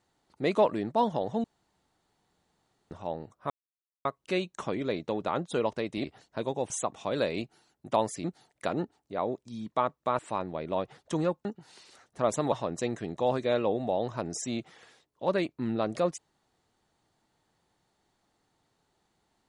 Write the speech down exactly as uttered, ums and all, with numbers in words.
美國聯邦航空航客機距離導彈墜落地點喺嗰個十海里，當時僅有二百八範圍內，仲有塔勒森話韓政權過去嘅魯莽行事，我哋唔能夠。